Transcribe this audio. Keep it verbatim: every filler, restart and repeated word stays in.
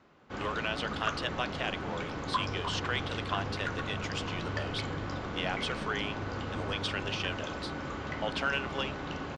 We organize our content by category, so you can go straight to the content that interests you the most. The apps are free, and the links are in the show notes. Alternatively,